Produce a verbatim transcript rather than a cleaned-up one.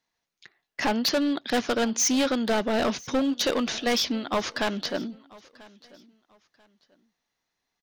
Kanten referenzieren dabei auf Punkte und Flächen auf Kanten.